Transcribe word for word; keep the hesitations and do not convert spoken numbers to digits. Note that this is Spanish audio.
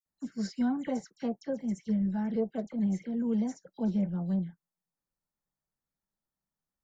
Confusión respecto de si el barrio pertenece a Lulas o Yerbabuena.